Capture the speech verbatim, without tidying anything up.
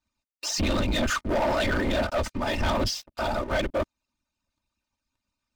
ceiling-ish wall area of my house, uh, right above